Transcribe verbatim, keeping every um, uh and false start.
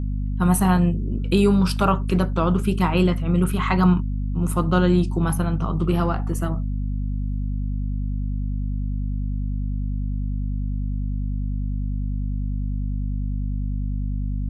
فمثلا ايه يوم مشترك كده بتقعدوا فيه كعيلة تعملوا فيه حاجة م- مفضلة ليكوا مثلا تقضوا بيها وقت سوا؟